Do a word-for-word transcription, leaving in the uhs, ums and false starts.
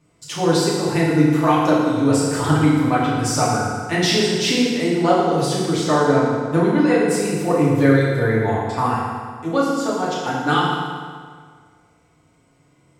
tour single-handedly propped up the U S economy for much of the summer, and she has achieved a level of superstardom that we really haven't seen for a very, very long time. It wasn't so much a knock